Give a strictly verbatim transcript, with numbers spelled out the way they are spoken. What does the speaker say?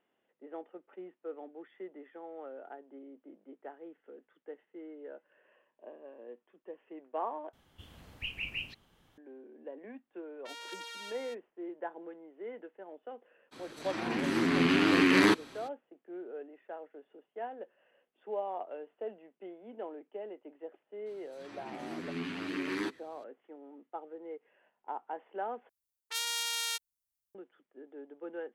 les entreprises peuvent embaucher des gens euh, à des, des, des tarifs tout à fait, euh, euh, tout à fait bas. Le, la lutte, euh, entre guillemets, c'est d'harmoniser, de faire en sorte... Moi, je crois que ça, c'est que euh, les charges sociales soient euh, celles du pays dans lequel est exercée euh, la... la... Déjà, euh, si on parvenait à, à cela, de, tout, de, de bonne